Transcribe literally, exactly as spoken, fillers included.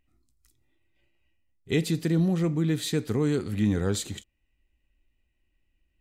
Эти три мужа были все трое в генеральских